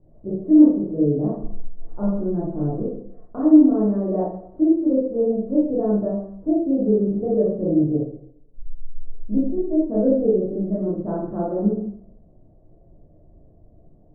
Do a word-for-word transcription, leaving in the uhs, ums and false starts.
ve tüm açıklığıyla aslına sadık, aynı manayla tüm süreçlerin tek bir anda, tek bir görüntüde gösterimidir. Biçim ve tavır birleşiminden oluşan kavramın